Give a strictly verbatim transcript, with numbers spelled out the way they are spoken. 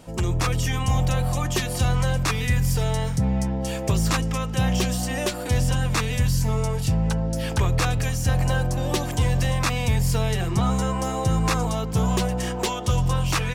Ну почему так хочется напиться, послать подальше всех и зависнуть, пока косяк на кухне дымится. Я мало-мало молодой, буду пожить.